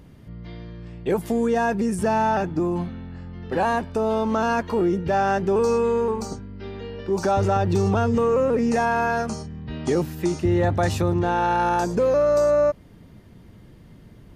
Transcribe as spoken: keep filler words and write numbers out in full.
Eu fui avisado pra tomar cuidado por causa de uma loira, eu fiquei apaixonado.